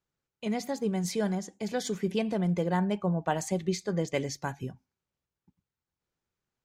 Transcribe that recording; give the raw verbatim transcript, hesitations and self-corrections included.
En estas dimensiones es lo suficientemente grande como para ser visto desde el espacio.